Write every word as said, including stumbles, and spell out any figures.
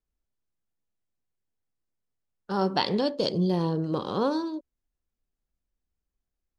Ờ, Bạn đó định là mở